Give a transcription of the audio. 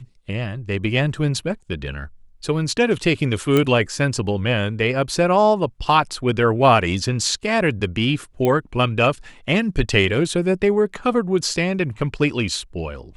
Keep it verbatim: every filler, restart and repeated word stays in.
and they began to inspect the dinner. So instead of taking the food like sensible men, they upset all the pots with their waddies and scattered the beef, pork, plum duff, and potatoes so that they were covered with sand and completely spoiled.